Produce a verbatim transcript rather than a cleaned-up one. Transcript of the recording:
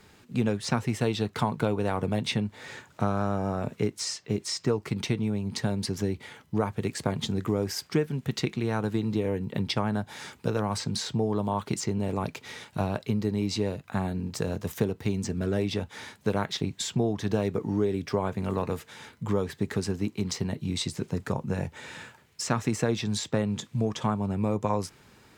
you know, Southeast Asia can't go without a mention. Uh, it's it's still continuing in terms of the rapid expansion, the growth, driven particularly out of India and, and China. But there are some smaller markets in there like uh, Indonesia and uh, the Philippines and Malaysia that are actually small today, but really driving a lot of growth because of the internet usage that they've got there. Southeast Asians spend more time on their mobiles.